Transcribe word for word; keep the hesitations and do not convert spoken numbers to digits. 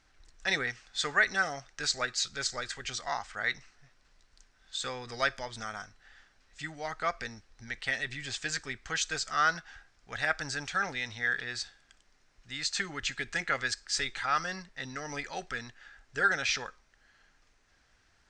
Anyway, so right now this light's this light switch is off, right? So the light bulb's not on. If you walk up and mechan if you just physically push this on, what happens internally in here is these two, which you could think of as, say, common and normally open, they're going to short.